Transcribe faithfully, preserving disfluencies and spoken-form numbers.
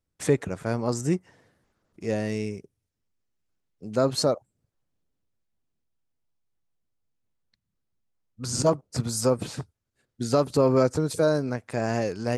فكرة، فاهم قصدي؟ يعني ده بصراحة. بالظبط بالظبط. بالظبط، هو بيعتمد فعلا انك